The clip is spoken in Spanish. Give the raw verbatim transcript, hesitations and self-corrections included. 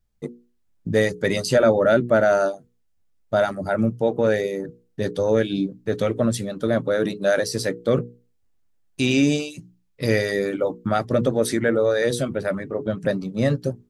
de experiencia laboral para, para mojarme un poco de, de todo el, de todo el conocimiento que me puede brindar ese sector y eh, lo más pronto posible luego de eso empezar mi propio emprendimiento